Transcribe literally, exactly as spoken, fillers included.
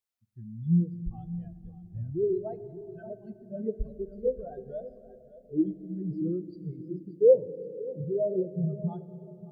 your newest podcast episode. And I really like it, and I would like to know your public server address where you can reserve spaces to build. If you don't know what kind of podcast